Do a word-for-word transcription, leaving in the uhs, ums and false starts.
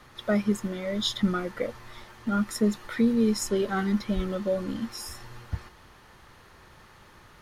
by his marriage to Margaret, Knox's previously unattainable niece.